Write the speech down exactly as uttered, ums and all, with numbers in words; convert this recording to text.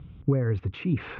Where is the chief?